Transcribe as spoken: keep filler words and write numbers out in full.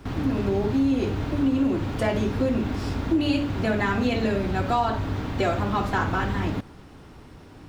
หนูรู้พี่พรุ่งนี้หนูจะดีขึ้นพรุ่งนี้เดี๋ยวน้ำเย็นเลยแล้วก็เดี๋ยวทำความสะอาดบ้านให้